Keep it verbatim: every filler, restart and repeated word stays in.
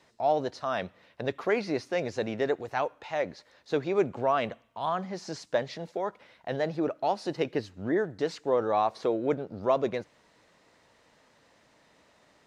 all the time. And the craziest thing is that he did it without pegs. So he would grind on his suspension fork, and then he would also take his rear disc rotor off so it wouldn't rub against